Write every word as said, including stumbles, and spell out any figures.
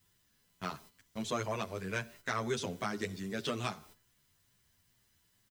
啊，咁所以可能我哋咧教會嘅崇拜仍然嘅進行。